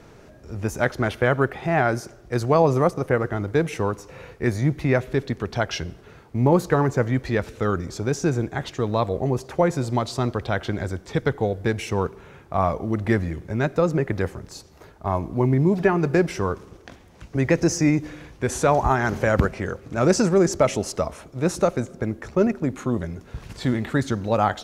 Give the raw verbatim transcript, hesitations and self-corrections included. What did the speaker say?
this X-Mesh fabric has, as well as the rest of the fabric on the bib shorts, is U P F fifty protection. Most garments have U P F thirty, so this is an extra level, almost twice as much sun protection as a typical bib short uh, would give you, and that does make a difference. Um, when we move down the bib short, we get to see the Cell Ion fabric here. Now this is really special stuff. This stuff has been clinically proven to increase your blood oxygen